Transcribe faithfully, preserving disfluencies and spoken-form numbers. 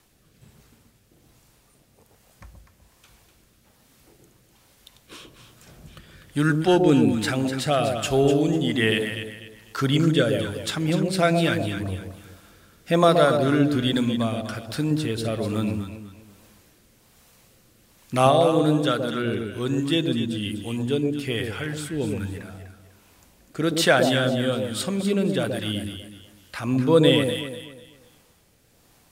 율법은 장차 좋은 일의 그림자요 참 형상이 아니므로 해마다 늘 드리는 바 같은 제사로는 나아오는 자들을 언제든지 온전케 할 수 없느니라. 그렇지 아니하면 섬기는 자들이 단번에